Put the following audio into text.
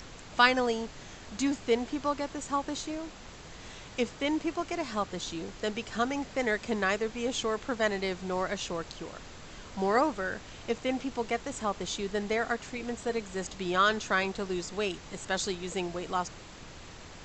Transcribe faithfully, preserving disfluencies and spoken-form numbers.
Finally, do thin people get this health issue? If thin people get a health issue, then becoming thinner can neither be a sure preventative nor a sure cure. Moreover, if thin people get this health issue, then there are treatments that exist beyond trying to lose weight, especially using weight loss